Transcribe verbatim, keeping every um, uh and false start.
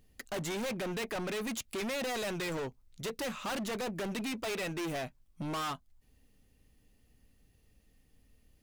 ਅਜਿਹੇ ਗੰਦੇ ਕਮਰੇ ਵਿੱਚ ਕਿਵੇਂ ਰਹਿ ਲੈਂਦੇ ਹੋ ਜਿੱਥੇ ਹਰ ਜਗ੍ਹਾ ਗੰਦਗੀ ਪਈ ਰਹਿੰਦੀ ਹੈ? ਮਾਂ।